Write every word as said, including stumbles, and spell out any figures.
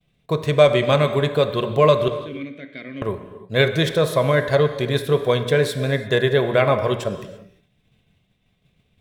କୁ ଥିବା ବିମାନଗୁଡ଼ିକ ଦୁର୍ବଳ ଦୃଶ୍ୟମାନତା କାରଣରୁ ନିର୍ଦ୍ଦିଷ୍ଟ ସମୟଠାରୁ ତିରିଶ ରୁ ପଇଁଚାଳିଶ ମିନିଟ୍ ଡେରିରେ ଉଡ଼ାଣ ଭରୁଛନ୍ତି ।